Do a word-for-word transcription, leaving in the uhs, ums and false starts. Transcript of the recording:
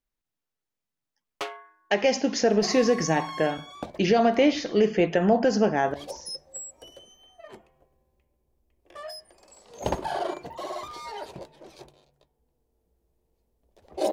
Aquesta observació és exacta, i jo mateix l'he feta moltes vegades.